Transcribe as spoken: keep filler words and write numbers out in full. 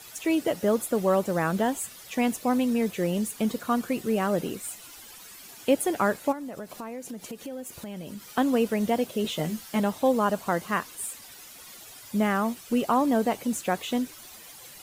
street that builds the world around us, transforming mere dreams into concrete realities. It's an art form that requires meticulous planning, unwavering dedication, and a whole lot of hard hats. Now, we all know that construction